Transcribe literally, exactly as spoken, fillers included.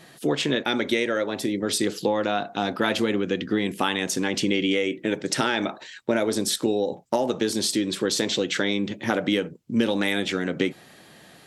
fortunate. I'm a Gator. I went to the University of Florida, uh, graduated with a degree in finance in nineteen eighty-eight. And at the time when I was in school, all the business students were essentially trained how to be a middle manager in a big